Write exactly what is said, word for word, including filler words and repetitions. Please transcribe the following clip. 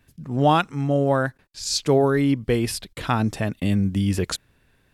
want more story-based content in these experiences.